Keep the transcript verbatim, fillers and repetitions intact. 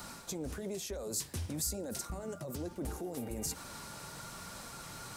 Watching the previous shows, you've seen a ton of liquid cooling being